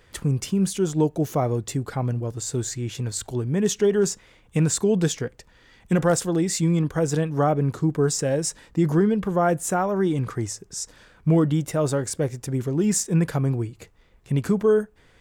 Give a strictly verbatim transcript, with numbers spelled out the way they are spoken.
between Teamsters Local five oh two Commonwealth Association of School Administrators and the school district. In a press release, Union President Robin Cooper says the agreement provides salary increases. More details are expected to be released in the coming week. Kenny Cooper,